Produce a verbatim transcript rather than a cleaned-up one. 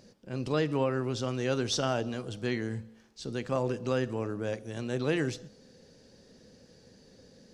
And Gladewater was on the other side, and it was bigger, so they called it Gladewater back then. They later